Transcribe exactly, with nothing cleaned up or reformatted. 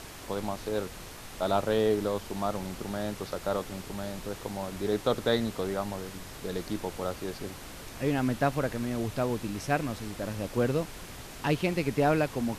podemos hacer tal arreglo, sumar un instrumento, sacar otro instrumento. Es como el director técnico, digamos, del, del equipo, por así decirlo. Hay una metáfora que a mí me gustaba utilizar, no sé si estarás de acuerdo. Hay gente que te habla como